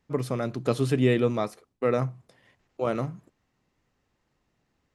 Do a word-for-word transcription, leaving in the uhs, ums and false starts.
persona, en tu caso sería Elon Musk, ¿verdad? Bueno,